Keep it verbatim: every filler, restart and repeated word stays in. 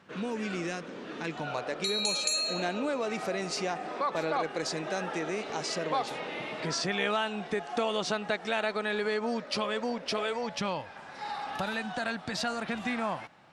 movilidad al combate. Aquí vemos una nueva diferencia para el representante de Azerbaiyán. Que se levante todo Santa Clara con el bebucho, bebucho, bebucho para alentar al pesado argentino.